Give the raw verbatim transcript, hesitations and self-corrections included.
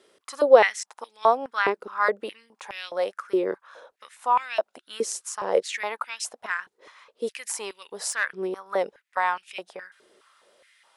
To the west, the long, black, hard-beaten trail lay clear, but far up the east side, straight across the path, he could see what was certainly a limp, brown figure.